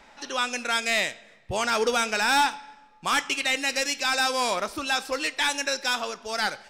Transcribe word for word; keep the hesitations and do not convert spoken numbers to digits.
வாங்கன்றாங்க. போனா விடுவாங்களா? மாட்டிக்கிட்ட என்ன கதிக்கு ஆளாவும்? ரசூலுல்லாஹ் சொல்லிட்டாங்கன்றதுக்காக அவர் போறார்.